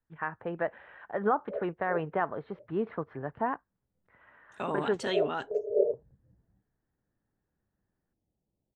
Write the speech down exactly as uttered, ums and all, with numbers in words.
happy. But a love between fairy and devil is just beautiful to look at. Oh, which I was, tell you what.